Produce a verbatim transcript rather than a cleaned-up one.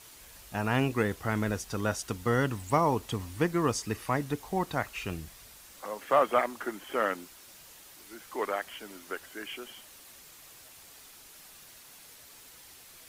An angry Prime Minister Lester Bird vowed to vigorously fight the court action. As far as I'm concerned, this court action is vexatious.